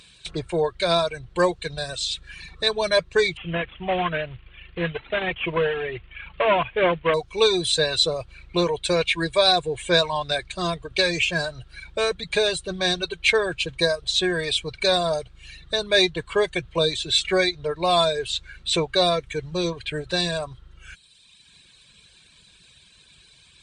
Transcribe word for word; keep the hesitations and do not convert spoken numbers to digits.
before God in brokenness. And when I preached next morning in the sanctuary, oh, hell broke loose as a little touch revival fell on that congregation uh, because the men of the church had gotten serious with God and made the crooked places straight in their lives so God could move through them.